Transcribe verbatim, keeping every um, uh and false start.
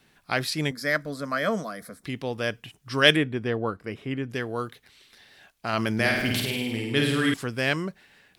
I've seen examples in my own life of people that dreaded their work. They hated their work. Um, and that became a misery for them.